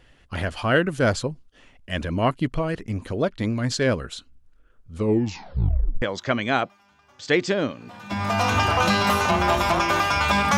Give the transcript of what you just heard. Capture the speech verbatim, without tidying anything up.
I have hired a vessel and am occupied in collecting my sailors. Those details coming up. Stay tuned.